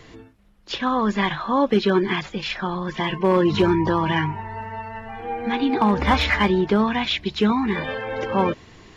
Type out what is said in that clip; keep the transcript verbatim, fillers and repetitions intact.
چه آذرها به جان از عشق آذربایجان دارم، من این آتش خریدارش به جانم تا